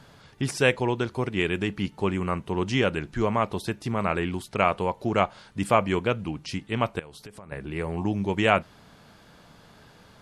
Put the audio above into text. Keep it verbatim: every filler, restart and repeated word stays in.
Il secolo del Corriere dei Piccoli, un'antologia del più amato settimanale illustrato a cura di Fabio Gadducci e Matteo Stefanelli. È un lungo viaggio.